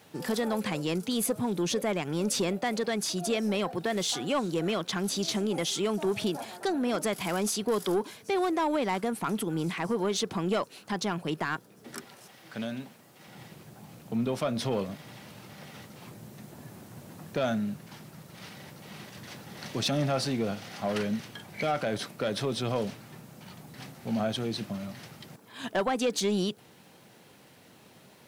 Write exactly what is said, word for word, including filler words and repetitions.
柯震东坦言，第一次碰毒是在两年前，但这段期间没有不断的使用，也没有长期成瘾的使用毒品，更没有在台湾吸过毒。被问到未来跟房祖名还会不会是朋友，他这样回答：可能我们都犯错了，但我相信他是一个好人。大家改改错之后，我们还是会是朋友。而外界质疑。